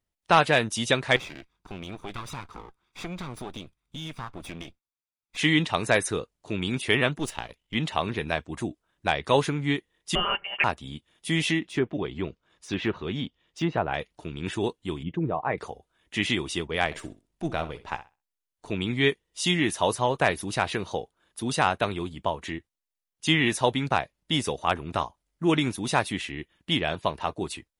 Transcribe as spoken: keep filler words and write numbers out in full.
大战即将开始，孔明回到夏口，升帐坐定，依发布军令。时云长在侧，孔明全然不睬，云长忍耐不住，乃高声曰：“今大敌，军师却不委用，此事何意？”接下来，孔明说有一重要隘口，只是有些为碍处，不敢委派。孔明曰：“昔日曹操待足下甚厚，足下当有以报之。今日操兵败，必走华容道，若令足下去时，必然放他过去。